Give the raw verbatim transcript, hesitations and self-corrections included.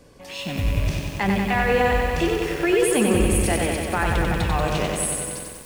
and the area increasingly studied by dermatologists.